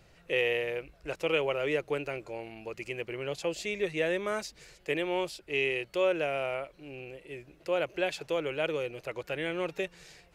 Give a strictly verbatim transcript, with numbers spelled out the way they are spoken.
Eh, las torres de guardavidas cuentan con botiquín de primeros auxilios y además tenemos eh, toda, la, eh, toda la playa, todo a lo largo de nuestra costanera norte,